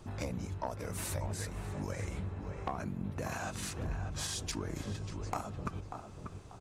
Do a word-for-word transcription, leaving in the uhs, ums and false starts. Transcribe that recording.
any other fancy way. I'm deaf, straight up.